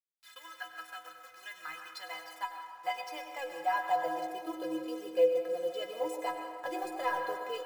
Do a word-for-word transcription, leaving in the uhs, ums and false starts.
Solo dal passato al futuro e mai viceversa. La ricerca guidata dall'Istituto di Fisica e Tecnologia di Mosca ha dimostrato che